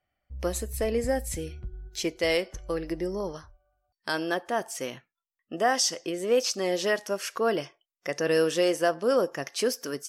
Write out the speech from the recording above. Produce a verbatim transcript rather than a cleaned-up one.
По социализации. Читает Ольга Белова. Аннотация. Даша – извечная жертва в школе, которая уже и забыла, как чувствовать